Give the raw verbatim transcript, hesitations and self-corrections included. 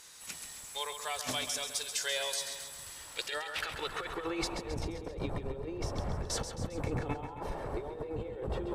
Motocross bikes out to the trails. But there are a couple of quick release pins here that you can release. Something can come off. The only thing here are two